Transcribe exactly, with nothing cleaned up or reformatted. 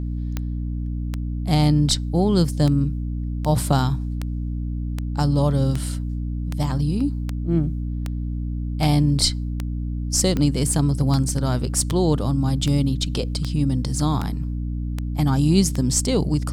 And all of them offer a lot of value. Mm. And certainly there's some of the ones that I've explored on my journey to get to human design. And I use them still with